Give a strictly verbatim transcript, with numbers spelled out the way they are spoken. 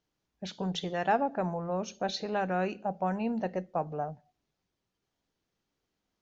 Es considerava que Molós va ser l'heroi epònim d'aquest poble.